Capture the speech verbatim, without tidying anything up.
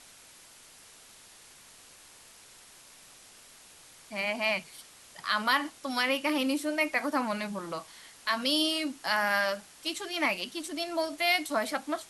হ্যাঁ, হ্যাঁ। আমার তোমার এই কাহিনী শুনে একটা কথা মনে পড়লো। আমি আহ কিছুদিন আগে, কিছুদিন বলতে ছয় সাত মাস